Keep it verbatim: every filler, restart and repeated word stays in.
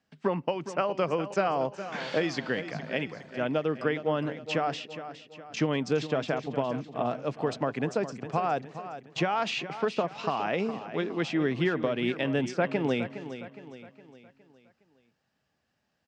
from hotel to hotel. He's a great guy. Anyway, another great one. Josh joins us. Josh Applebaum, uh, of course, Market Insights is the pod. Josh, first off, hi. Wish you were here, buddy. And then secondly,